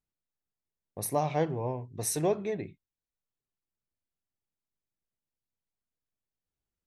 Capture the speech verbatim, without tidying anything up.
مصلحة حلوة اه، بس الواد جري.